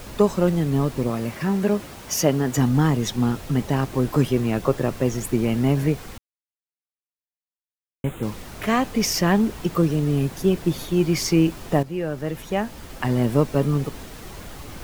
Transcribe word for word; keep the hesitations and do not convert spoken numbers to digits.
οκτώ χρόνια νεότερο Αλεχάνδρο σε ένα τζαμάρισμα μετά από οικογενειακό τραπέζι στη Γενέβη. Κάτι σαν οικογενειακή επιχείρηση τα δύο αδέρφια, αλλά εδώ παίρνουν το